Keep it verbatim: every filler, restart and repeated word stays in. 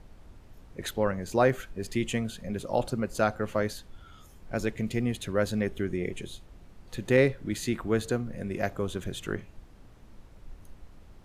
exploring his life, his teachings, and his ultimate sacrifice as it continues to resonate through the ages. Today, we seek wisdom in the echoes of history.